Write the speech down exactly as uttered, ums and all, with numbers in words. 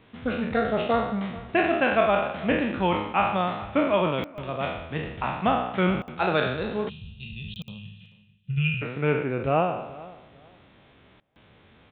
zehn Prozent Rabatt mit dem Code A T M A, fünf Euro neunundneunzig Rabatt mit A T M A fünf. Alle weiteren Infos. Ich bin jetzt wieder da.